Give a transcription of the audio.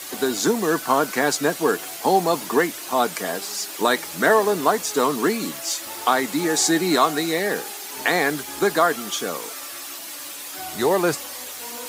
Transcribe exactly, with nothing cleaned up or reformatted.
The Zoomer Podcast Network, home of great podcasts like Marilyn Lightstone Reads, Idea City on the Air, and The Garden Show. You're listening.